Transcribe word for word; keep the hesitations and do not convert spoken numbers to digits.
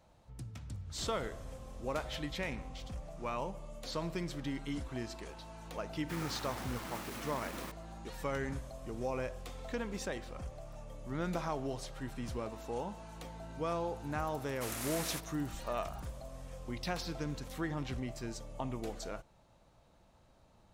So, what actually changed? Well, some things we do equally as good, like keeping the stuff in your pocket dry. Your phone, your wallet, couldn't be safer. Remember how waterproof these were before? Well, now they are waterproofer. We tested them to three hundred meters underwater